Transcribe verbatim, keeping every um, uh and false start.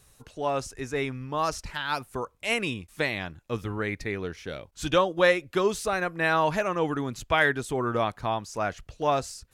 Plus is a must-have for any fan of the Ray Taylor Show. So don't wait. Go sign up now. Head on over to inspired disorder dot com slash plus.